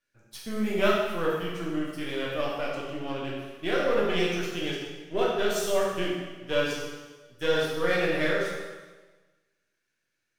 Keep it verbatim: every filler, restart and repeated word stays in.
tuning up for a future move to the N F L if that's what you want to do. The other one to be interesting is, what does Sark do? Does, does Brandon Harris